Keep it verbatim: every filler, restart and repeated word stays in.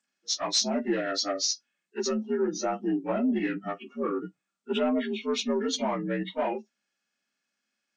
Outside the I S S, it's unclear exactly when the impact occurred. The damage was first noticed on May twelfth,